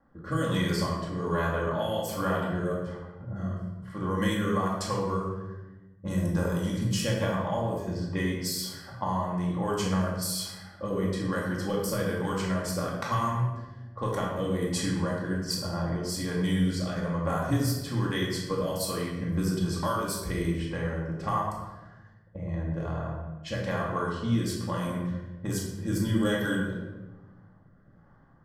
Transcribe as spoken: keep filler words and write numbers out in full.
Currently is on tour rather all throughout Europe uh, for the remainder of October, and uh, you can check out all of his dates on the Origin Arts O A two Records website at origin arts dot com. Click on O A two Records, uh, you'll see a news item about his tour dates, but also you can visit his artist page there at the top and uh, check out where he is playing. His, his new record